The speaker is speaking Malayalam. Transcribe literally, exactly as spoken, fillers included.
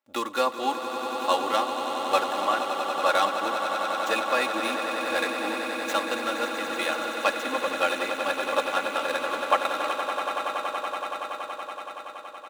दुर्गापुर, हावड़ा, वर्धमान, बरामपुर, जलपाईगुड़ी, खरगपुर, ചന്ദൻനഗർ എന്നിവയാണ് പശ്ചിമ ബംഗാളിലെ മറ്റ് പ്രധാന നഗരങ്ങളും പട്ടണങ്ങളും.